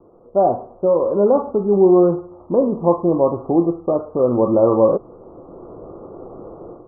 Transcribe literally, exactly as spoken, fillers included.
fast. So in the last video we were mainly talking about the folder structure and what Laravel is.